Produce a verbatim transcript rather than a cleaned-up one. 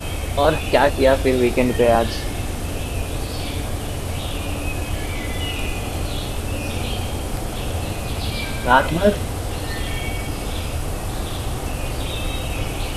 और क्या किया फिर वीकेंड पे आज? रात भर?